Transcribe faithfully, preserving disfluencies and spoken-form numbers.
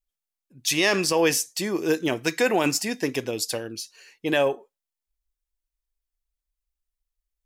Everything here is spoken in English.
G Ms always do, you know, the good ones do think in those terms. You know,